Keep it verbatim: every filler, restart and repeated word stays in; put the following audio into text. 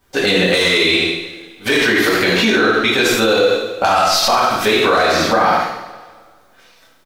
in a victory for the computer because the uh, Spock vaporizes Rock.